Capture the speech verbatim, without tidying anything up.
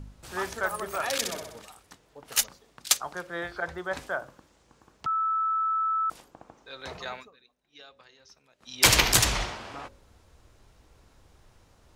credit card দিবা প্রত্যেক মাসে আমাকে ক্রেডিট কার্ড দিবে একটা তাহলে কি আমাদের ইয়া ভাই আছে না ইয়া